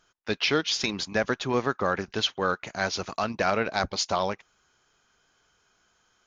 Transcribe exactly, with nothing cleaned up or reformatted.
The Church seems never to have regarded this work as of undoubted apostolic